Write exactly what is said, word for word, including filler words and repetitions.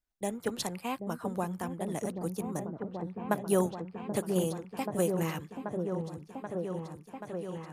đến chúng sanh khác mà không quan tâm đến lợi ích của chính mình. Mặc dù thực hiện các việc làm